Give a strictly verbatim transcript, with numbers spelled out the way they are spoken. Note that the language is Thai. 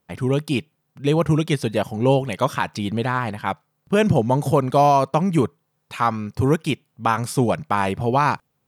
ธุรกิจเรียกว่าธุรกิจส่วนใหญ่ของโลกเนี่ยก็ขาดจีนไม่ได้นะครับเพื่อนผมบางคนก็ต้องหยุดทำธุรกิจบางส่วนไปเพราะว่า